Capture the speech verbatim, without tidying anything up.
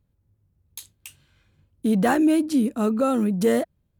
Ìdá méjì ọgọ́rùn-ún jẹ́